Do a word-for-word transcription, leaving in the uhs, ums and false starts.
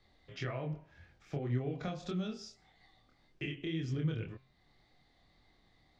job for your customers, it is limited.